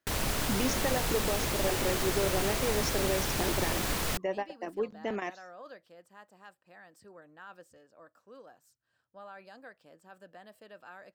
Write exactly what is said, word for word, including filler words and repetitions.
Vista la proposta del regidor de l'àrea de serveis central, de data vuit de març. Our older kids had to have parents who were novices or clueless, while our younger kids have the benefit of our